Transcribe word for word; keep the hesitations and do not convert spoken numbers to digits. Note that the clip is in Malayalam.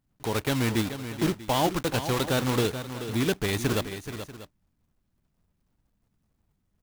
കുറയ്ക്കാൻ വേണ്ടി ഒരു പാവപ്പെട്ട കച്ചവടക്കാരനോട് വില പേശരുത്.